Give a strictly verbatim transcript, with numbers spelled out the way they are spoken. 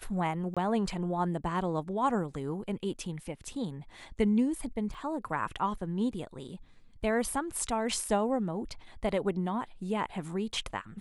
When Wellington won the Battle of Waterloo in eighteen fifteen, the news had been telegraphed off immediately. There are some stars so remote that it would not yet have reached them